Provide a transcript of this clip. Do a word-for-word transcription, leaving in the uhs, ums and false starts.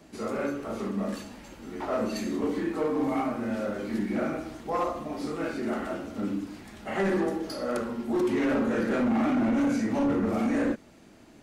تم إقامة سيول في كونه مع ليبيا وما وصلناش إلى حل بحيث ودي لو كان معنا ناس يمر بالعناية